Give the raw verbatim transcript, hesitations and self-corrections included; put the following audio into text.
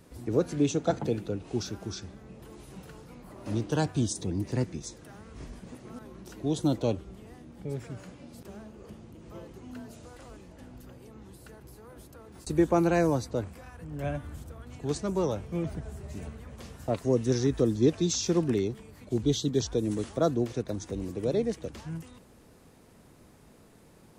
И вот тебе еще коктейль, Толь. Кушай, кушай. Не торопись, Толь, не торопись. Вкусно, Толь? Очень. Тебе понравилось, Толь? Да. Вкусно было? Очень. Да. Так, вот, держи, Толь, две тысячи рублей. Купишь себе что-нибудь, продукты там что-нибудь. Договорились, Толь? Mm.